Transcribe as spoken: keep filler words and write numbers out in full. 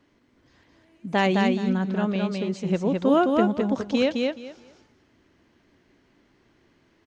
Daí, Daí naturalmente, ele se revoltou, perguntou por quê.